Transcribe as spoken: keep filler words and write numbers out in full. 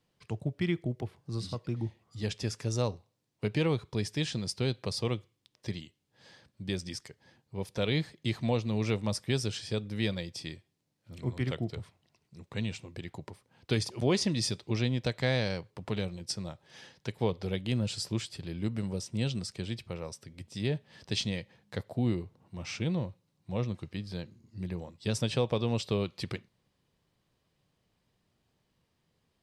Штуку перекупов за сатыгу. Я, я ж тебе сказал. Во-первых, PlayStation стоят по сорок три без диска. Во-вторых, их можно уже в Москве за шестьдесят два найти. У ну, перекупов. Так-то. Ну, конечно, у перекупов. То есть восемьдесят уже не такая популярная цена. Так вот, дорогие наши слушатели, любим вас нежно. Скажите, пожалуйста, где, точнее, какую машину можно купить за миллион? Я сначала подумал, что, типа,